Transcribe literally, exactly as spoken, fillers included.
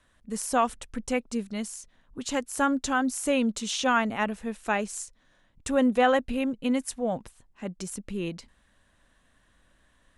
The soft protectiveness, which had sometimes seemed to shine out of her face, to envelop him in its warmth, had disappeared.